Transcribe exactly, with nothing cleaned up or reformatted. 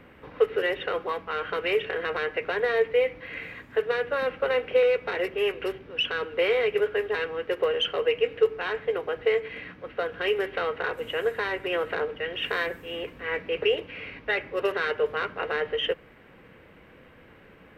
حضور شما و همه شنوندگان عزیز. خدمتتون عرض کنم که برای امروز دوشنبه اگه بخوایم در مورد بارش‌ها بگیم تو برخی نقاط استان‌هایی مثل آذربایجان غربی، آذربایجان شرقی، اردبیل و گروه رعد و برق و وزش